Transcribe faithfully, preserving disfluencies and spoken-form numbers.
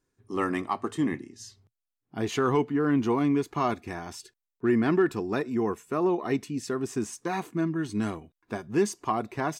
learning opportunities. I sure hope you're enjoying this podcast. Remember to let your fellow I T services staff members know that this podcast